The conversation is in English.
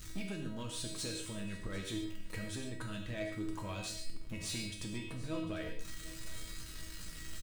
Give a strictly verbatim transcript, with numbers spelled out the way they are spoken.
Even the most successful enterpriser comes into contact with cost and seems to be compelled by it.